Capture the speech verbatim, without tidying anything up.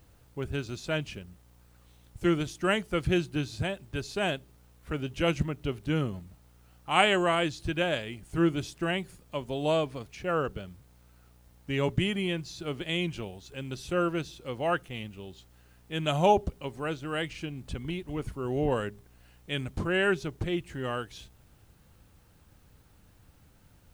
with his ascension. Through the strength of his descent, descent for the judgment of doom, I arise today through the strength of the love of cherubim, the obedience of angels, and the service of archangels, in the hope of resurrection to meet with reward, in the prayers of patriarchs,